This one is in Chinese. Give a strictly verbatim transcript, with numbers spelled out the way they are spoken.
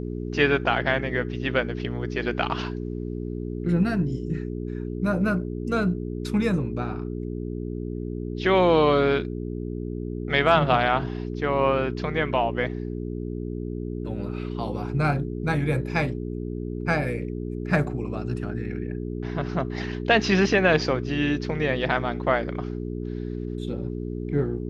接着打开那个笔记本的屏幕接着打。不是，那你那那那充电怎么办啊？就没办法呀，就充电宝呗。懂了，好吧，那那有点太太太苦了吧，这条件有点。但其实现在手机充电也还蛮快的嘛。是，就是